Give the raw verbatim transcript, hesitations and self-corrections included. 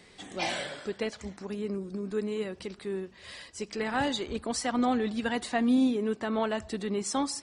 Voilà. Peut-être vous pourriez nous, nous donner quelques éclairages. Et concernant le livret de famille et notamment l'acte de naissance,